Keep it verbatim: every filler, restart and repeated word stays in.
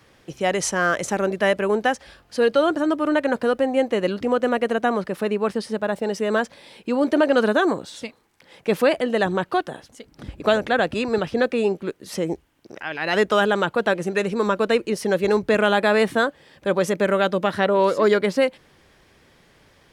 iniciar esa, esa rondita de preguntas, sobre todo empezando por una que nos quedó pendiente del último tema que tratamos, que fue divorcios y separaciones y demás, y hubo un tema que no tratamos, sí. que fue el de las mascotas. Sí. Y cuando, claro, aquí me imagino que inclu- se hablará de todas las mascotas, que siempre decimos mascota y se nos viene un perro a la cabeza, pero puede ser perro, gato, pájaro sí. o yo qué sé.